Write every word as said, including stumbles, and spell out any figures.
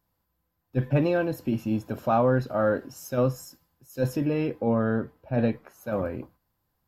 Depending on the species, the flowers are sessile or pedicellate.